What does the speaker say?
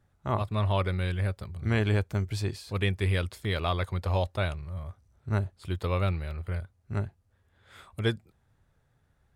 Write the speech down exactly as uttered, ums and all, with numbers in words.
Ja. Att man har den möjligheten. På möjligheten, precis. Och det är inte helt fel. Alla kommer inte hata en och Nej. sluta vara vän med en för det. Nej. Och det,